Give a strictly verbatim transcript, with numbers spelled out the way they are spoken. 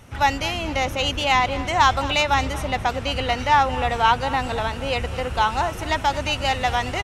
வந்து இந்த செய்தியை அறிந்து அவங்களே வந்து சில பகுதிகளில் இருந்து அவங்களோட வாகனங்களை வந்து எடுத்திருக்காங்க. சில பகுதிகளில் வந்து